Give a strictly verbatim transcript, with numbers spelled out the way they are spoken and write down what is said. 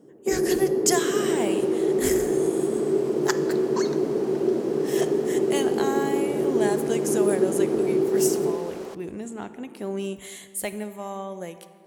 You're gonna die. And I laughed like so hard. I was like, okay, first of all, like gluten is not gonna kill me. Second of all, like